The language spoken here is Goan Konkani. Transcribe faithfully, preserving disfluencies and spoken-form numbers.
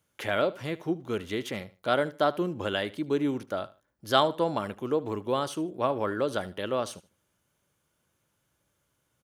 खेळप हें खूब गरजेचें कारण तातूंत भलायकी बरी उरता, जावं तो माणकुलो भुरगो आसूं वा व्हडलो जाण्टेलो आसूं.